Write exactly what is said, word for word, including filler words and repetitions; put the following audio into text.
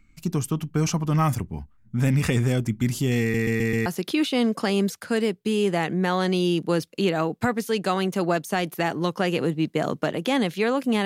και το οστό του πέος από τον άνθρωπο. Δεν είχα ιδέα ότι υπήρχε... Prosecution claims could it be that Melanie was, you know, purposely going to websites that look like it would be Bill. But again, if you're looking at